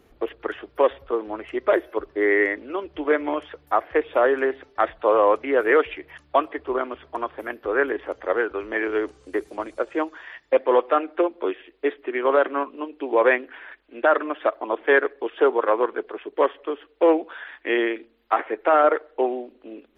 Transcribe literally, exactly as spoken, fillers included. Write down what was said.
os presupostos municipais, porque non tuvemos acceso a eles hasta o día de hoxe. Onte tuvemos conocemento deles a través dos medios de, de comunicación e, polo tanto, pois este bigoberno non tuvo a ben darnos a conocer o seu borrador de presupostos ou eh, aceptar ou